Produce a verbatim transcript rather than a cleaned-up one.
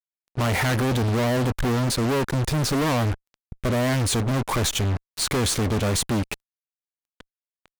My haggard and wild appearance awoke intense alarm, but I answered no question, scarcely did I speak.